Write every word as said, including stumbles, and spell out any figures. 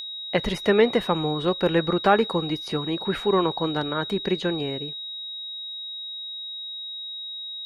È tristemente famoso per le brutali condizioni cui furono condannati i prigionieri.